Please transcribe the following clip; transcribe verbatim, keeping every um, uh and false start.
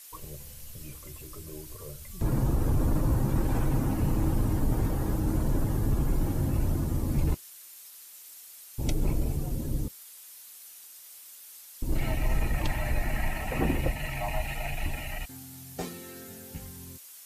Дискотека до утра.